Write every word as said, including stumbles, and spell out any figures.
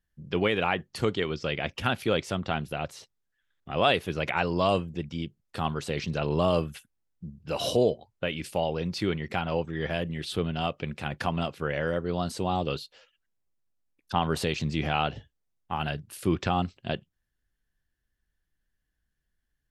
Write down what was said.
the way that I took it was like, I kind of feel like sometimes that's my life is like, I love the deep conversations. I love the hole that you fall into and you're kind of over your head and you're swimming up and kind of coming up for air every once in a while. Those conversations you had on a futon at